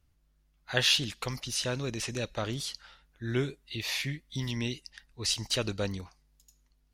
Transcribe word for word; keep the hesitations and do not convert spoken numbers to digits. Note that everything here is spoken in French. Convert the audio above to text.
Achille Campisiano est décédé à Paris le et fut inhumé au cimetière de Bagno.